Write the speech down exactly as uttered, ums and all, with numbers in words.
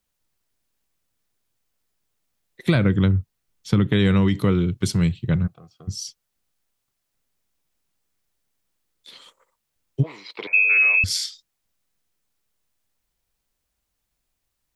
Claro, claro. Solo que yo no ubico el peso mexicano, entonces. Uf, tres monedas.